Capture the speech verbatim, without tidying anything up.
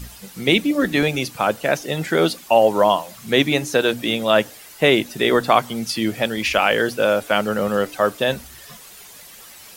maybe we're doing these podcast intros all wrong. Maybe instead of being like, hey, today we're talking to Henry Shires, the founder and owner of Tarp Tent,